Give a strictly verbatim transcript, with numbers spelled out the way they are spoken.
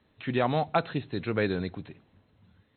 particulièrement attristé Joe Biden. Écoutez.